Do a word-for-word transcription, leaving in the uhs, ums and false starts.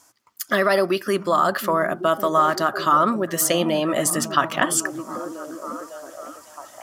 I write a weekly blog for above the law dot com with the same name as this podcast.